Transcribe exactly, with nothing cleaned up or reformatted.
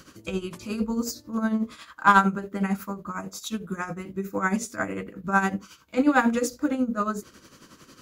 a tablespoon, um, but then I forgot to grab it before I started. But anyway, I'm just putting those